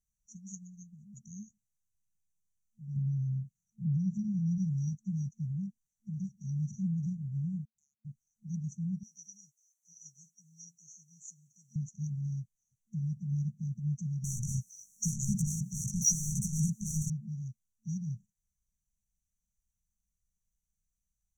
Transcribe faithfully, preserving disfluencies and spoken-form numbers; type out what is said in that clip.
सबसे पहले एक बात बताइए, ये जो मेरी मैथ की बात कर रही है आजकल मुझे ये दसवीं कहते थे ना कि अगर तुमने किसी भी शॉट का यूज कर लिया तो वो तुम्हारे पेट में चला जाएगा,